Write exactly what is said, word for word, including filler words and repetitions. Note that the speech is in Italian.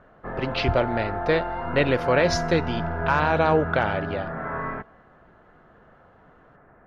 principalmente nelle foreste di Araucaria.